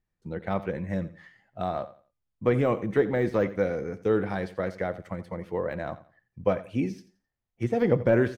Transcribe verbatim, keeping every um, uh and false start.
and they're confident in him. Uh, but, you know, Drake Maye is like the, the third highest priced guy for twenty twenty-four right now. But he's he's having a better